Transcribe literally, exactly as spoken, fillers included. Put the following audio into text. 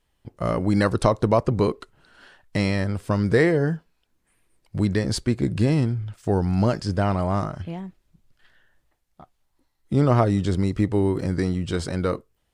Uh, we never talked about the book. And from there, we didn't speak again for months down the line. Yeah. You know how you just meet people and then you just end up